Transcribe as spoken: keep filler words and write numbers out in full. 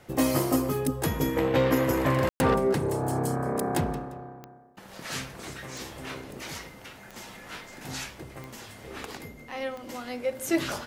I don't want to get too close.